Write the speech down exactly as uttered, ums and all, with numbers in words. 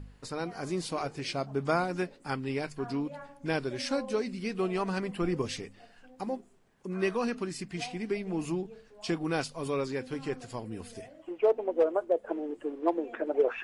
مثلا از این ساعت شب به بعد امنیت وجود نداره. شاید جای دیگه دنیا هم همینطوری باشه، اما نگاه پلیسی پیشگیری به این موضوع چگونه است؟ آزار اذیت‌هایی که اتفاق میفته. ایجاد مزاحمت در تمام دنیا ممکنه باشه،